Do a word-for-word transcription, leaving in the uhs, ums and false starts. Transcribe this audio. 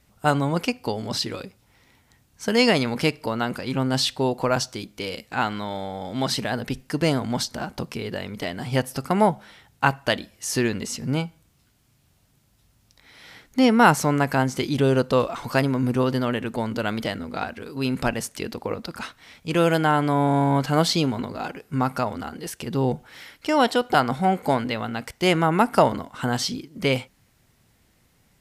あの、まあ、結構面白い。それ以外にも結構なんかいろんな思考を凝らしていて、あの面白いあのビッグベンを模した時計台みたいなやつとかもあったりするんですよね。で、まあそんな感じでいろいろと他にも無料で乗れるゴンドラみたいなのがあるウィンパレスっていうところとか、いろいろなあの楽しいものがあるマカオなんですけど、今日はちょっとあの香港ではなくて、まあマカオの話で、